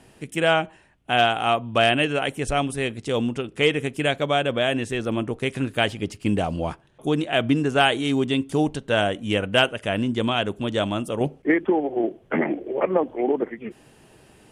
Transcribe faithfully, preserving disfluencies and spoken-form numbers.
ka kira a bayanai da ake samu sai ka cewa mutum kai da ka kira ka bada bayani sai zaman to kai kanka ka shiga cikin damuwa. Ko ni abin da za a iya yi wajen kyautata yarda tsakanin jama'a da kuma jami'an tsaro? Eh to wannan tsoro da kake